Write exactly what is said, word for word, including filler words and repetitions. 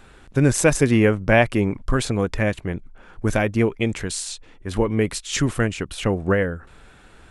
The necessity of backing personal attachment with ideal interests is what makes true friendship so rare.